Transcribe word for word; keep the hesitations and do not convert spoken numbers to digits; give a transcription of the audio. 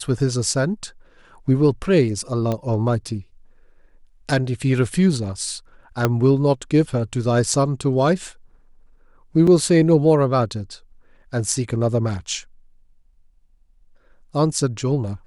with his assent, we will praise Allah Almighty. And if he refuse us, and will not give her to thy son to wife, we will say no more about it, and seek another match. Answered Julna,